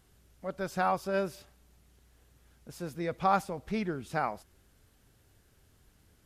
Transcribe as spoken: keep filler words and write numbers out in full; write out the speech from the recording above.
what this house is? This is the Apostle Peter's house.